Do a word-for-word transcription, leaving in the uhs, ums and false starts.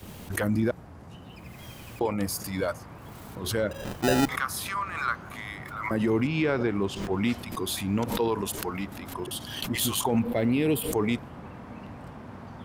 candidato honestidad. O sea, la educación en la que la mayoría de los políticos, si no todos los políticos, y sus compañeros políticos